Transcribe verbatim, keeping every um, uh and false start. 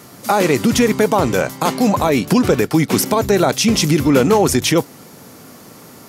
Ai reduceri pe bandă. Acum ai pulpe de pui cu spate la cinci virgulă nouăzeci și opt